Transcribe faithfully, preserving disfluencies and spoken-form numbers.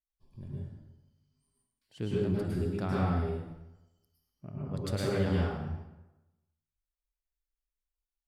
ซึ่งนับถือกายวัชรยาน